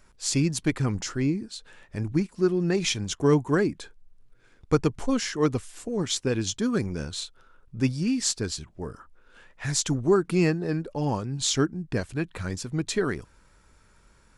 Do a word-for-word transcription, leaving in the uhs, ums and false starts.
Seeds become trees, and weak little nations grow great. But the push or the force that is doing this, the yeast as it were, has to work in and on certain definite kinds of material.